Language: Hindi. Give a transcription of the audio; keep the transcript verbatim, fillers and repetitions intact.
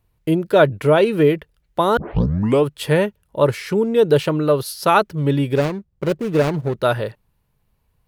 इनका ड्राई वेट पाँच दशमलव छः और शून्य दशमलव सात मिलीग्राम प्रति ग्राम होता है।